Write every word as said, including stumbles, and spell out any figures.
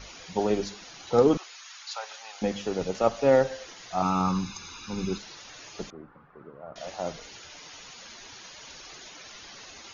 the latest code, so I just need to make sure that it's up there. Um, let me just quickly configure that. I have